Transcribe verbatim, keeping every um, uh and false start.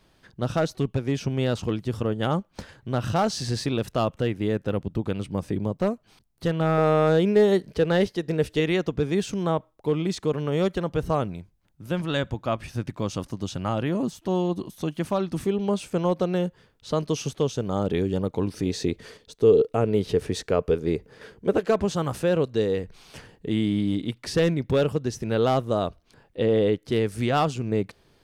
να χάσει το παιδί σου μία σχολική χρονιά, να χάσεις εσύ λεφτά από τα ιδιαίτερα που του έκανες μαθήματα και να, είναι, και να έχει και την ευκαιρία το παιδί σου να κολλήσει κορονοϊό και να πεθάνει. Δεν βλέπω κάποιο θετικό σε αυτό το σενάριο. Στο, στο κεφάλι του φίλου μας φαινόταν σαν το σωστό σενάριο για να ακολουθήσει, στο, αν είχε φυσικά παιδί. Μετά κάπως αναφέρονται οι, οι ξένοι που έρχονται στην Ελλάδα ε, και βιάζουν